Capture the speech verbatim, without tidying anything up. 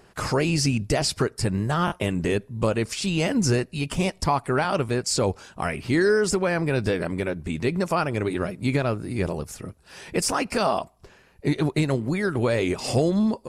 crazy desperate to not end it, but if she ends it, you can't talk her out of it. So, all right, here's the way I'm going to do it. I'm going to be dignified. I'm going to be right. You got to you got to live through it. It's like, uh, in a weird way, home